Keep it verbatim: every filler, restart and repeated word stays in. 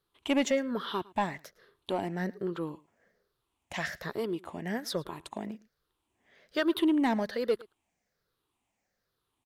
که به جای محبت دائما اون رو تخطئه میکنن صحبت کنیم. یا میتونیم نمادهای به